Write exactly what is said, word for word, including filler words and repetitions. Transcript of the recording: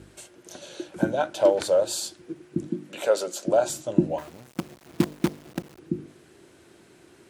And that tells us, because it's less than one,